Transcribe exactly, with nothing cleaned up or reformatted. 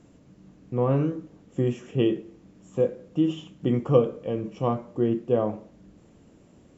Nonya Fish Head Saltish Beancurd and Char Kway Teow